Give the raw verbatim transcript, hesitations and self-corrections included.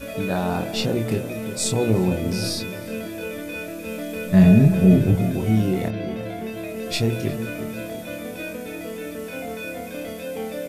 لشركة SolarWinds، وهي يعني شركة